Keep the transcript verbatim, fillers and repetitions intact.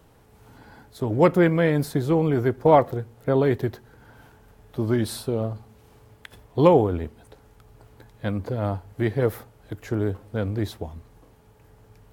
So what remains is only the part re related to this uh, lower limit. And uh, we have actually then this one.